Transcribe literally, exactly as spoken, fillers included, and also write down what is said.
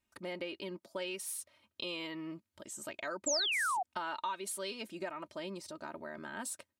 mandate in place in places like airports. Uh, obviously, if you get on a plane, you still got to wear a mask.